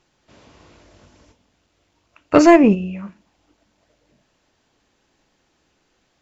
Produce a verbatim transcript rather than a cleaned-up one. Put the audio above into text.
Позови ее.